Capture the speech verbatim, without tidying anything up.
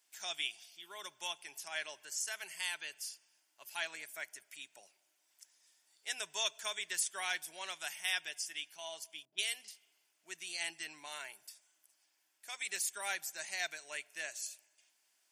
Covey. He wrote a book entitled The Seven Habits of Highly Effective People. In the book, Covey describes one of the habits that he calls begin with the end in mind. Covey describes the habit like this.